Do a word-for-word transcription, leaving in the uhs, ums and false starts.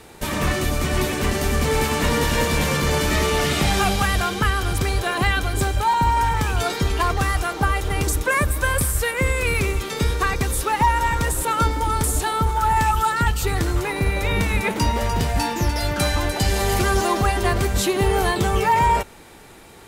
Chill and the